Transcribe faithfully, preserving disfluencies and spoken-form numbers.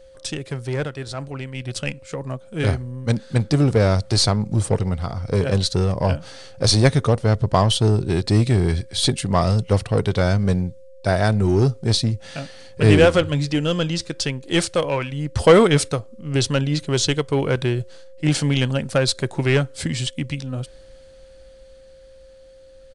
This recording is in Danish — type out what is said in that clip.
til at kan være der. Det er det samme problem i I D tre, sjovt nok. Ja, øhm. men, men det vil være det samme udfordring, man har øh, ja. alle steder. Og, ja. Altså, jeg kan godt være på bagsædet. Det er ikke sindssygt meget lofthøjde, der er, men der er noget, vil jeg sige. Ja. Men øh, i hvert fald, man kan sige, det er jo noget, man lige skal tænke efter og lige prøve efter, hvis man lige skal være sikker på, at øh, hele familien rent faktisk skal kunne være fysisk i bilen også.